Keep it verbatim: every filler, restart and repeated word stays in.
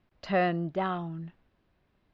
turn down.